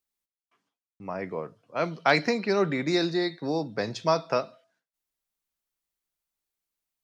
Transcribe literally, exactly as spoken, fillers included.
My God, I think you know DDLJ एक वो benchmark था.